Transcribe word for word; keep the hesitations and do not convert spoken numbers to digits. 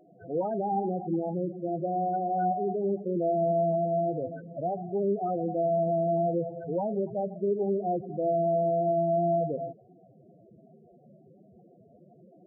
ولعنت له الشدائد القلاب رب الأرباب ومقدم الأسباب